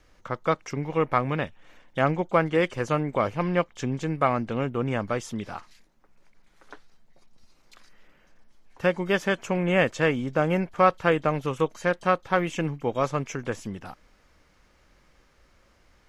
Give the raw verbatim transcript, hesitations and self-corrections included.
각각 중국을 방문해 양국 관계의 개선과 협력 증진 방안 등을 논의한 바 있습니다. 태국의 새 총리의 제이 당인 푸아타이당 소속 세타 타위신 후보가 선출됐습니다.